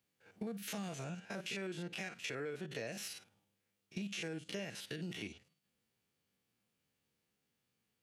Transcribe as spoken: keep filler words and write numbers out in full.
Would father have chosen capture over death? He chose death, didn't he?